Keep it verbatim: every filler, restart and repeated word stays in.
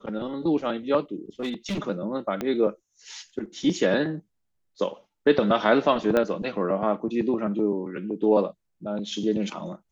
可能路上也比较堵，所以尽可能的把这个就是提前走，别等到孩子放学再走，那会儿的话估计路上就人就多了，那时间就长了。